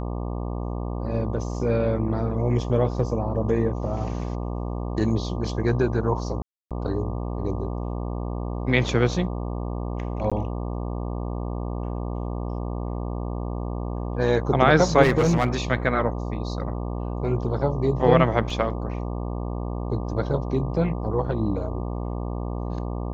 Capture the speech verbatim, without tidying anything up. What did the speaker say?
آه، بس آه، ما هو مش مرخص العربية ف يعني مش مش مجدد الرخصة. طيب مجدد. مين شبسي؟ اه آه، كنت انا عايز بخاف صيد بس ما جدا. عنديش مكان اروح فيه الصراحة. كنت بخاف هو انا جدا. ما بحبش اجر. كنت بخاف جدا اروح ال